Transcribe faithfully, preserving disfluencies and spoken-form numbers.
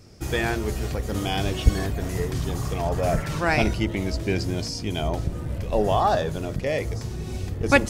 Band, which is like the management and the agents and all that, right. kind of keeping this business, you know, alive and okay. But